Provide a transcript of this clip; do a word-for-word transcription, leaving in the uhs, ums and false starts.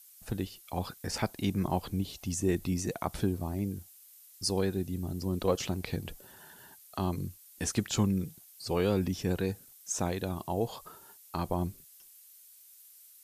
völlig auch, es hat eben auch nicht diese, diese Apfelweinsäure, die man so in Deutschland kennt. Ähm, es gibt schon säuerlichere Cider auch, aber